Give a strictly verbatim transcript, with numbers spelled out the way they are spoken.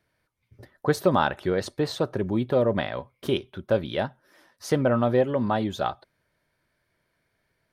Questo marchio è spesso attribuito a Romeo, che, tuttavia, sembra non averlo mai usato.